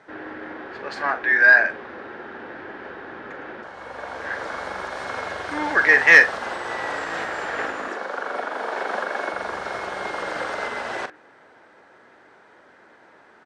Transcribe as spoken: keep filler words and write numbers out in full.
So let's not do that. Ooh, we're getting hit.